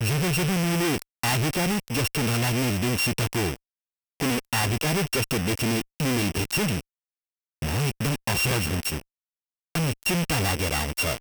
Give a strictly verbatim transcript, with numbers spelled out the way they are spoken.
जब जब मैले आधिकारिक जस्तो नलाग्ने लिङ्कसितको कुनै आधिकारिक जस्तो देखिने इमेल देख्छु नि म एकदम असहज हुन्छु अनि चिन्ता लागेर आउँछ।